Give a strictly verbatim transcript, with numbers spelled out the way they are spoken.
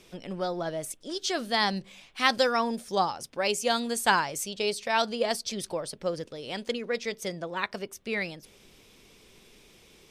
and Will Levis. Each of them had their own flaws. Bryce Young, the size. C J Stroud, the S two score, supposedly. Anthony Richardson, the lack of experience.